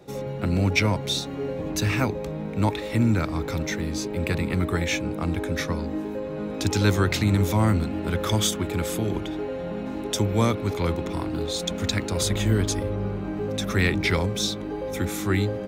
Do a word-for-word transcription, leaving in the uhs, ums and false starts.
and more jobs to help, not hinder our countries in getting immigration under control, to deliver a clean environment at a cost we can afford, to work with global partners to protect our security, to create jobs through free